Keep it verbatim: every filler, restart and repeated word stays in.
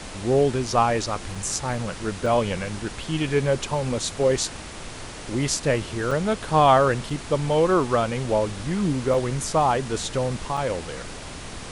rolled his eyes up in silent rebellion, and repeated in a toneless voice, "We stay here in the car and keep the motor running while you go inside the stone pile there."